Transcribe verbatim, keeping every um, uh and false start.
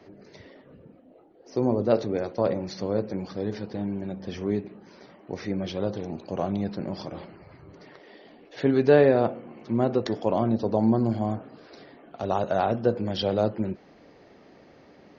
ثم بدأت بإعطاء مستويات مختلفة من التجويد وفي مجالات قرآنية أخرى. في البداية مادة القرآن تضمنها عدة مجالات من